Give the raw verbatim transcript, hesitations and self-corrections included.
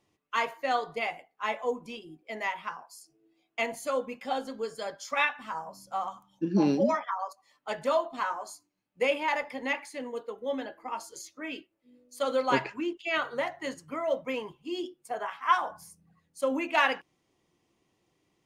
I fell dead. I O D'd in that house. And so because it was a trap house, a, mm-hmm. a whore house, a dope house, they had a connection with the woman across the street. So they're like, okay. we can't let this girl bring heat to the house. So we got to